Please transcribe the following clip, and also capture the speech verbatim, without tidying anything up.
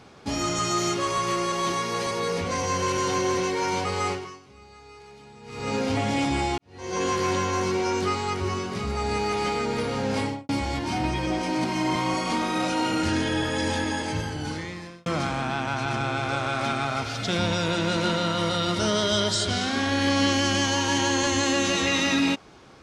After